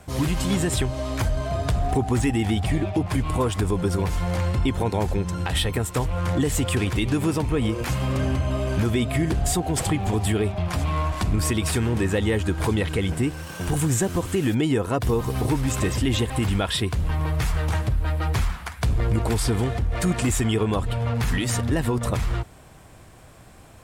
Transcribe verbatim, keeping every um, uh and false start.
ou d'utilisation. Proposez des véhicules au plus proche de vos besoins et prendre en compte à chaque instant la sécurité de vos employés. Nos véhicules sont construits pour durer. Nous sélectionnons des alliages de première qualité pour vous apporter le meilleur rapport robustesse-légèreté du marché. Nous concevons toutes les semi-remorques, plus la vôtre.